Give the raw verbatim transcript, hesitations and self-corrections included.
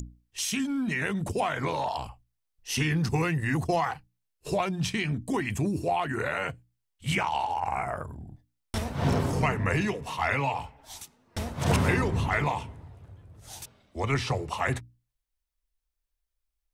新年快乐，新春愉快，欢庆贵族花园。呀儿，快没有牌了，我没有牌了，我的手牌。